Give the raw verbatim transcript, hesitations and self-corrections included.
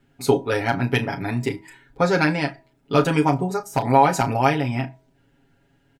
สุขเลยครับมันเป็นแบบนั้นจริงเพราะฉะนั้นเนี่ยเราจะมีความทุกข์สักสองร้อย สามร้อยอะไรเงี้ย